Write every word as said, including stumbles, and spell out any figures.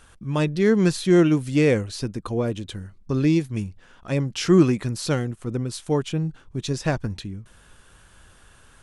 My dear Monsieur Louvière, said the coadjutor, believe me, I am truly concerned for the misfortune which has happened to you.